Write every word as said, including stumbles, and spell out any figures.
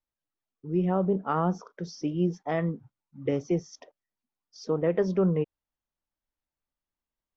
We have been asked to cease and desist, so let us do